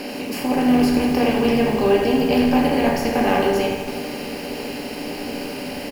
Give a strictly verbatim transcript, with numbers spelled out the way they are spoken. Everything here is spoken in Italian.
Furono lo scrittore William Golding e il padre della psicoanalisi.